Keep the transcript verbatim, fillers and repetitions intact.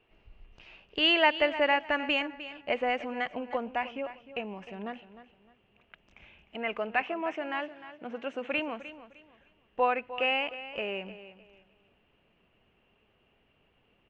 Y la tercera también, esa es una, un contagio emocional. En el contagio emocional nosotros sufrimos porque eh,